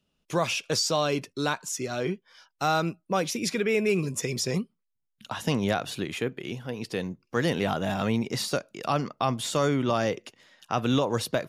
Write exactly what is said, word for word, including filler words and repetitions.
brush aside Lazio. Um, Mike, do you think he's going to be in the England team soon? I think he absolutely should be. I think he's doing brilliantly out there. I mean, it's so, I'm I'm so like I have a lot of respect